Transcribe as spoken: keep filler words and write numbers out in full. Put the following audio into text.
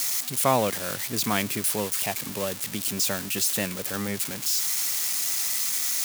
He followed her, his mind too full of cat and blood to be concerned just then with her movements.